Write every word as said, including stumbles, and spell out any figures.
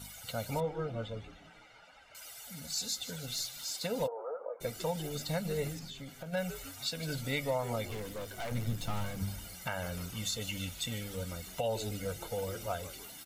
Can I come over? And I was like, my sister's still over. Like I told you, it was ten days. She, and then she sent me this big long, like, here, look, I had a good time, and you said you did too, and like, balls in your court, like,